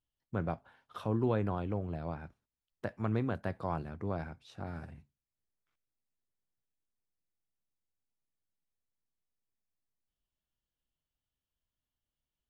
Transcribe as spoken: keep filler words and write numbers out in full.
เหมือนแบบเขารวยน้อยลงแล้วอะครับแต่มันไม่เหมือนแต่ก่อนแล้วด้วยครับใช่